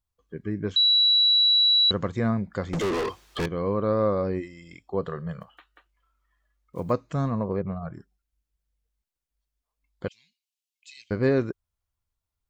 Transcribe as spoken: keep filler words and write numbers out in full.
Pepillas repartían casi todo, pero ahora hay cuatro al menos. O pactan o no gobierna nadie. Pero P P es de-